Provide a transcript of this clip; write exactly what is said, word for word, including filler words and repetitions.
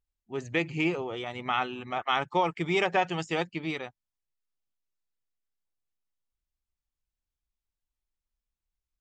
with big hero يعني مع ال... مع القوة الكبيرة تأتي مسؤوليات كبيرة.